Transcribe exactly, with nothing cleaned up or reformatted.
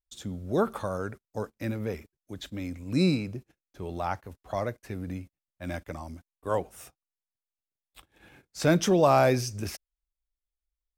to work hard or innovate, which may lead to a lack of productivity and economic growth. Centralized